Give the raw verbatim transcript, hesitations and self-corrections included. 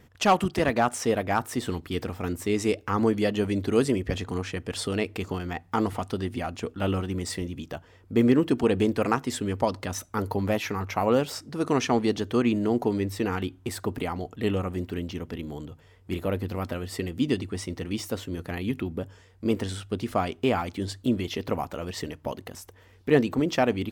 Ciao a tutte ragazze e ragazzi, sono Pietro Francese, amo i viaggi avventurosi e mi piace conoscere persone che come me hanno fatto del viaggio la loro dimensione di vita. Benvenuti oppure bentornati sul mio podcast Unconventional Travelers, dove conosciamo viaggiatori non convenzionali e scopriamo le loro avventure in giro per il mondo. Vi ricordo che trovate la versione video di questa intervista sul mio canale YouTube, mentre su Spotify e iTunes invece trovate la versione podcast. Prima di cominciare vi ricordo